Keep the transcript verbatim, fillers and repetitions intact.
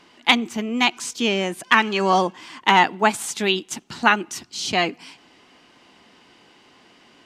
enter next year's annual uh, West Street Plant Show.